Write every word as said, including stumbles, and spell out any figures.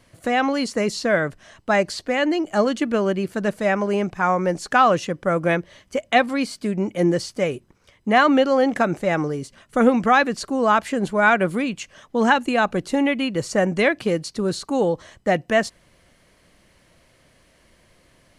families they serve by expanding eligibility for the Family Empowerment Scholarship Program to every student in the state. Now middle-income families, for whom private school options were out of reach, will have the opportunity to send their kids to a school that best